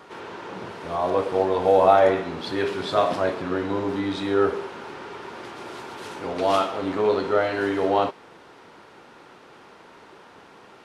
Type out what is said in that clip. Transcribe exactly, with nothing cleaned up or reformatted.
I'll look over the whole hide and see if there's something I can remove easier. You'll want, when you go to the grinder, you'll want